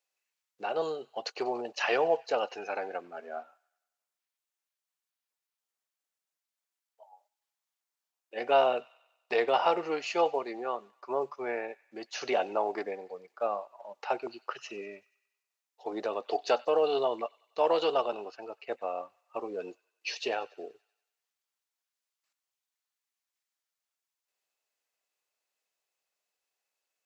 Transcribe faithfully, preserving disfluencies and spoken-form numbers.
나는 어떻게 보면 자영업자 같은 사람이란 말이야. 내가 내가 하루를 쉬어버리면 그만큼의 매출이 안 나오게 되는 거니까 어, 타격이 크지. 거기다가 독자 떨어져 나 떨어져 나가는 거 생각해봐. 하루 연 휴재하고.